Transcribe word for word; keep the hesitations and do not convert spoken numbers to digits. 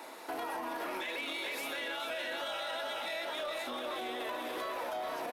Me dice la verdad que yo soy